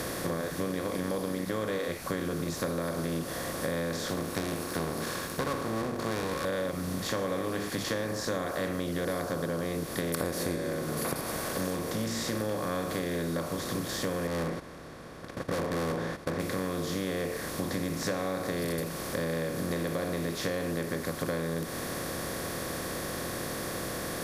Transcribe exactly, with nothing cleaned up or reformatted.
il modo migliore è quello di installarli eh, sul tetto, però comunque eh, diciamo la loro efficienza è migliorata veramente eh sì. eh, moltissimo, anche la costruzione, proprio le tecnologie utilizzate eh, nelle, nelle celle per catturare